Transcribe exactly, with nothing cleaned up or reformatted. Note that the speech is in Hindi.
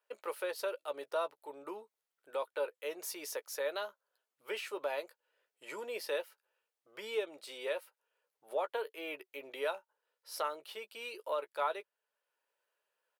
professor Amitabh Kundu, doctor N C Saxena, विश्व bank, UNICEF, B M G F, water aid India, सांख्यिकी और कार्य